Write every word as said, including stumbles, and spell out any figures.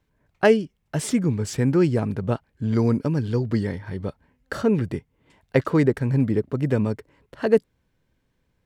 ꯑꯩ ꯑꯁꯤꯒꯨꯝꯕ ꯁꯦꯟꯗꯣꯏ ꯌꯥꯝꯗꯕ ꯂꯣꯟ ꯑꯃ ꯂꯧꯕ ꯌꯥꯏ ꯍꯥꯏꯕ ꯈꯪꯂꯨꯗꯦ! ꯑꯩꯈꯣꯏꯗ ꯈꯪꯍꯟꯕꯤꯔꯛꯄꯒꯤꯗꯃꯛ ꯊꯥꯒꯠ